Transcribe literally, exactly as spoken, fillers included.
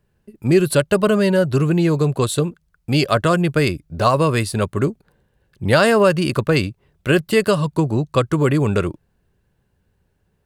మీరు చట్టపరమైన దుర్వినియోగం కోసం మీ అటార్నీపై దావా వేసినప్పుడు, న్యాయవాది ఇకపై ప్రత్యేక హక్కుకు కట్టుబడి ఉండరు.